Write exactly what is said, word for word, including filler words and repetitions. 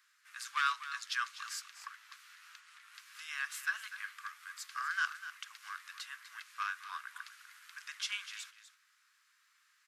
as well as jumbless support. The aesthetic improvements are enough to warrant the ten point five moniker, but the changes